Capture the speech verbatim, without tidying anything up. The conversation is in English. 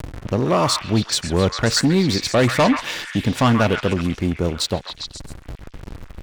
the last week's WordPress news. It's very fun. You can find that at w p builds dot